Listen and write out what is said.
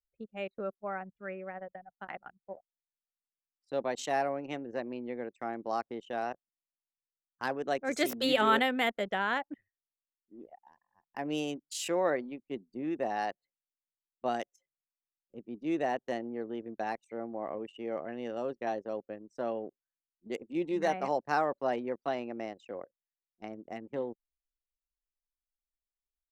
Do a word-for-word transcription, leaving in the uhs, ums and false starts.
P K to a four on three rather than a five on four. So by shadowing him, does that mean you're gonna try and block his shot? I would like Or to see just you be do on it. him at the dot. Yeah, I mean, sure, you could do that, but if you do that, then you're leaving Backstrom or Oshie or any of those guys open. So y- if you do that the Right. whole power play, you're playing a man short, and and he'll